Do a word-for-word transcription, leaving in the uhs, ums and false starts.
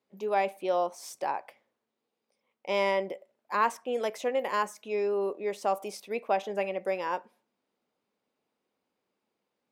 do I feel stuck? And asking, like starting to ask you yourself these three questions I'm going to bring up.